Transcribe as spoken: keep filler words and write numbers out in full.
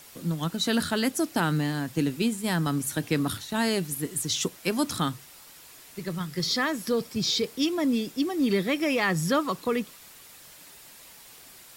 נורא קשה לחלץ אותה מהטלוויזיה, מהמשחקי מחשב, זה, זה שואב אותך. זה גם הרגשה הזאת שאם אני, אם אני לרגע יעזוב, הכל